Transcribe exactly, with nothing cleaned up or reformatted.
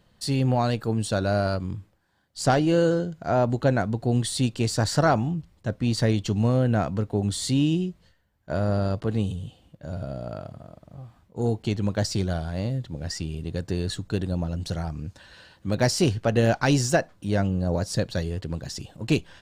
Waalaikumsalam. Saya uh, bukan nak berkongsi kisah seram, tapi saya cuma nak berkongsi uh, apa ni? Uh, Okey, terima kasihlah eh. Terima kasih. Dia kata suka dengan malam seram. Terima kasih pada Aizat yang WhatsApp saya. Terima kasih. Okey.